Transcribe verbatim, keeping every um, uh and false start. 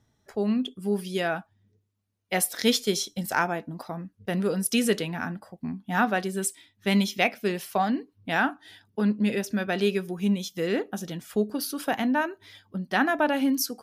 Punkt, wo wir erst richtig ins Arbeiten kommen, wenn wir uns diese Dinge angucken, ja, weil dieses, wenn ich weg will von, ja, und mir erstmal überlege, wohin ich will, also den Fokus zu verändern und dann aber dahin zu